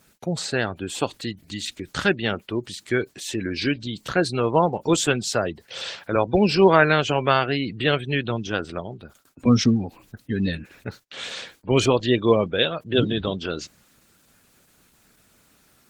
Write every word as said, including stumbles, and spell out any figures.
concert de sortie de disque très bientôt, puisque c'est le jeudi treize novembre au Sunside. Alors bonjour Alain Jean-Marie, bienvenue dans Jazzland. Bonjour Lionel. Bonjour Diego Humbert, bienvenue dans Jazz.